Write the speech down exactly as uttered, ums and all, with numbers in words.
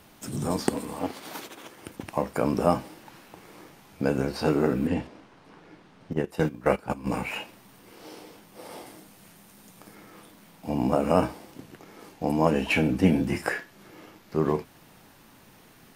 Daha sonra arkamda medreselerini yetim bırakanlar, onlara, onlar için dimdik durup